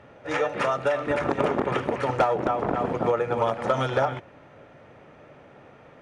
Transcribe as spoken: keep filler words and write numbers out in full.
അധികം പ്രാധാന്യം കൊടുക്കുന്നുണ്ടാവും ഫുട്ബോളിന് മാത്രമല്ല.